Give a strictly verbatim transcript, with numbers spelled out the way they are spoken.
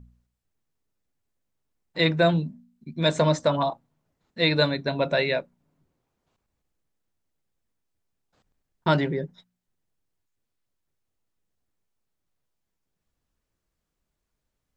एकदम। मैं समझता हूँ, हाँ। एकदम एकदम, बताइए आप। हाँ जी भैया।